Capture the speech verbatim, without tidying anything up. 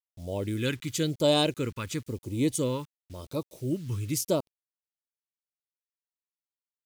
Modular kitchen तयार करपाचे प्रक्रियेचो म्हाका खूब भंय दिसता.